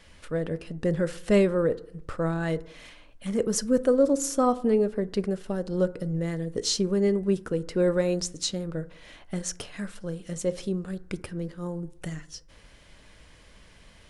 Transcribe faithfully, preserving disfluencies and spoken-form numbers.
Frederick had been her favorite and pride, and it was with a little softening of her dignified look and manner that she went in weekly to arrange the chamber as carefully as if he might be coming home that